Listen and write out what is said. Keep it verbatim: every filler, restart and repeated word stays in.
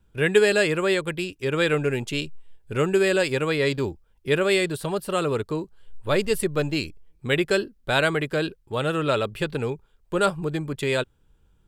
రెండువేల ఇరవై ఒకటి, ఇరవై రెండు నుంచి రెండువేల ఇరవై ఐదు, ఇరవై ఐదు సంవత్సరాల వరకు వైద్య సిబ్బంది, మెడికల్, పారామెడికల్ వనరుల లభ్యతను పునః మదింపు చేయాలని